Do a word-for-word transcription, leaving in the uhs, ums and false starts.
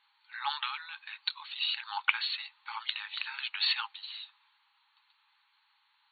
Landol est officiellement classé parmi les villages de Serbie.